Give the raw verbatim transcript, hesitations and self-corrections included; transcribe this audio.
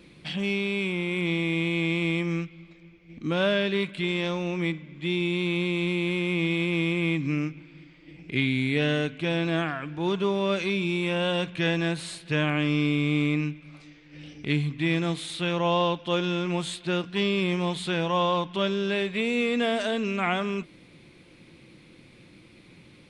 الرحيم مالك يوم الدين إياك نعبد وإياك نستعين اهدنا الصراط المستقيم صراط الذين أنعمت